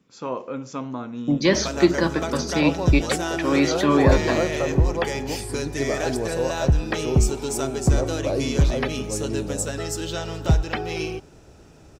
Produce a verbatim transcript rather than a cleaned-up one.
So earn some money. Just pick up a first aid kit to restore your health.